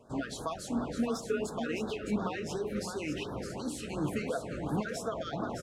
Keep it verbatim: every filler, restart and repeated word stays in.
mais fácil, mais transparente e mais eficiente. Isso significa mais trabalho.